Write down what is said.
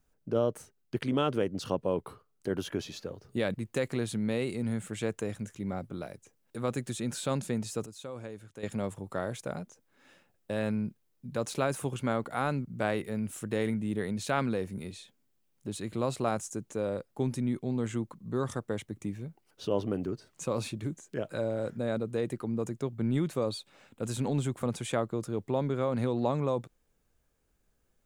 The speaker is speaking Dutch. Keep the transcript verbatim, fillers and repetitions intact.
dat de klimaatwetenschap ook ter discussie stelt. Ja, die tackelen ze mee in hun verzet tegen het klimaatbeleid. Wat ik dus interessant vind, is dat het zo hevig tegenover elkaar staat. En dat sluit volgens mij ook aan bij een verdeling die er in de samenleving is. Dus ik las laatst het uh, continu onderzoek burgerperspectieven. Zoals men doet. Zoals je doet. Ja. Uh, nou ja, dat deed ik omdat ik toch benieuwd was. Dat is een onderzoek van het Sociaal Cultureel Planbureau, een heel langlopend